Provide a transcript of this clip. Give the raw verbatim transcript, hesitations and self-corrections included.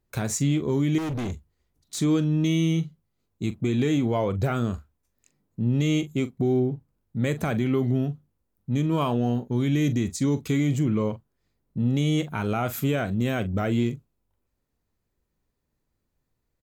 kà sí orílẹ̀-èdè tí ó ní ìpele ìwà ọ̀daràn ní ipò mẹ́tàdínlógún nínú àwọn orílẹ̀-èdè tí ó kéré jùlọ ní àlàáfíà ní àgbáyé.